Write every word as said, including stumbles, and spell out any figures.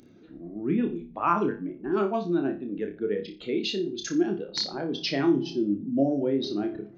really bothered me. Now, it wasn't that I didn't get a good education. It was tremendous. I was challenged in more ways than I could